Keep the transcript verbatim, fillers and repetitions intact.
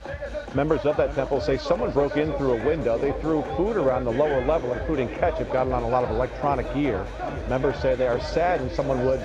Members of that temple say someone broke in through a window. They threw food around the lower level, including ketchup, got it on a lot of electronic gear. Members say they are saddened someone would